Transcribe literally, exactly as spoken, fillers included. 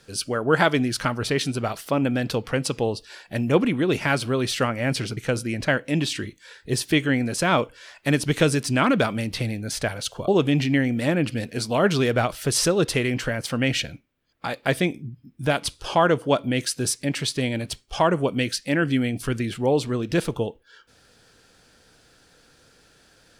is where we're having these conversations about fundamental principles and nobody really has really strong answers because the entire industry is figuring this out. And it's because it's not about maintaining the status quo. The goal of engineering management is largely about facilitating transformation. I, I think that's part of what makes this interesting, and it's part of what makes interviewing for these roles really difficult.